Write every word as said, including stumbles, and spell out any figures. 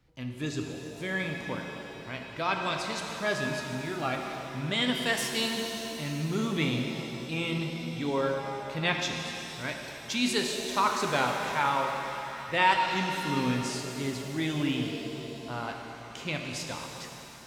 and visible. Very important, right? God wants his presence in your life manifesting and moving in your connections, right? Jesus talks about how that influence is really uh, can't be stopped.